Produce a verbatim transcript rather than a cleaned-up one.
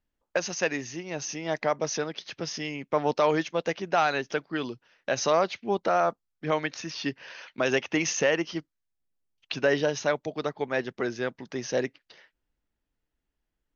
essa sériezinha, assim, acaba sendo que, tipo assim, pra voltar ao ritmo até que dá, né? Tranquilo. É só, tipo, voltar realmente assistir. Mas é que tem série que, que daí já sai um pouco da comédia, por exemplo. Tem série que.